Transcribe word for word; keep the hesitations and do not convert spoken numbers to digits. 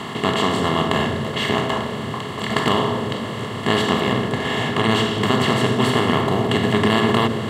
patrząc na mapę świata. Kto? Też to wiem, ponieważ w dwa tysiące ósmym roku, kiedy wygrałem go